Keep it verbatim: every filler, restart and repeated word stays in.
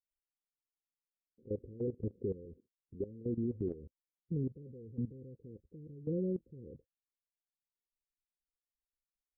Apollo Pascal, why are you here? My brothers and Buttercup got a yellow card.